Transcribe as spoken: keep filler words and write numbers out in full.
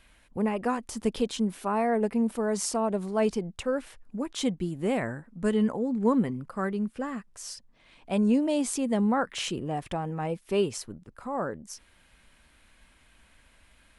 When I got to the kitchen fire looking for a sod of lighted turf, what should be there but an old woman carding flax? And you may see the marks she left on my face with the cards.